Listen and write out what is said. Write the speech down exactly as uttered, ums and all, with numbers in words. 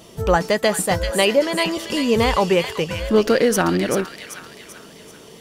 Pletete se, najdeme na nich i jiné objekty. Byl to i záměr